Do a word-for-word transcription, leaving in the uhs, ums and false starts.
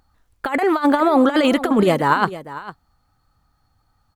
கடன் வாங்காம உங்களால இருக்க முடியாதா?